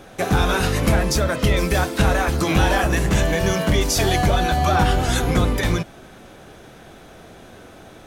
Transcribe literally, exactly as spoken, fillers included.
아마 간절하게 응답하라고 말하는 내 눈빛을 건너봐 너 때문